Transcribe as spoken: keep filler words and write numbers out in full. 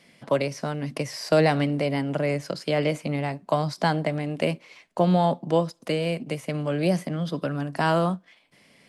Por eso no es que solamente era en redes sociales, sino era constantemente cómo vos te desenvolvías en un supermercado